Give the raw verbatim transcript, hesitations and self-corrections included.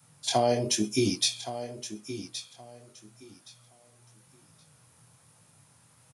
Time to eat. Time to eat. Time to eat.